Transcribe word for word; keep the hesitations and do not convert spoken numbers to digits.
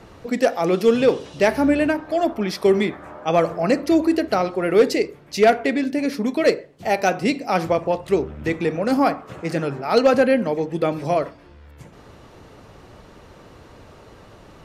চৌকিতে আলো জ্বললেও দেখা মেলে না কোনো পুলিশ কর্মীর। আবার অনেক চৌকিতে টাল করে রয়েছে চেয়ার টেবিল থেকে শুরু করে একাধিক আসবাবপত্র। দেখলে মনে হয় এ যেন লালবাজারের নবগুদাম ঘর।